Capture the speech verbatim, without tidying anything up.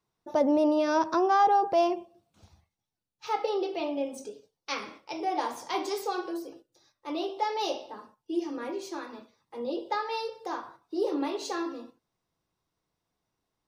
पद्मिनिया अंगारों पे। Happy independence day and at the last I just want to से अनेकता में एकता ही हमारी शान है, अनेकता में एकता ही हमारी शान है।